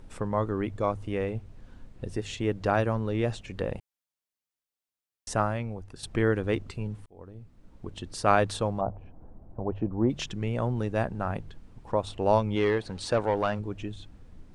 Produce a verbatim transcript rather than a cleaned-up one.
for Marguerite Gauthier, as if she had died only yesterday. Sighing with the spirit of eighteen forty, which had sighed so much, and which had reached me only that night, across long years and several languages,